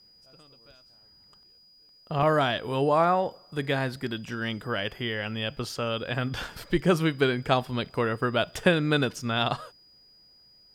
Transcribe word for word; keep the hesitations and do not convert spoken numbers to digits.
All right. Well, while the guys get a drink right here on the episode, and because we've been in compliment corner for about ten minutes now,